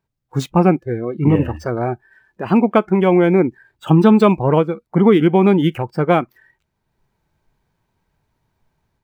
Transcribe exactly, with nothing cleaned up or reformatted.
구십 퍼센트예요. 임금 네. 격차가. 근데 한국 같은 경우에는 점점점 벌어져, 그리고 일본은 이 격차가